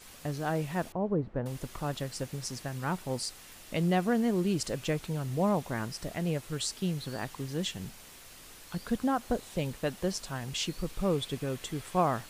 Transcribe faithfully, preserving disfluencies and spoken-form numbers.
as I had always been with the projects of Missus Van Raffles, and never in the least objecting on moral grounds to any of her schemes of acquisition. I could not but think that this time she proposed to go too far.